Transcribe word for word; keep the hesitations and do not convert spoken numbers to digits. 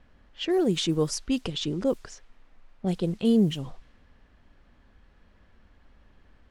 Surely she will speak as she looks, like an angel.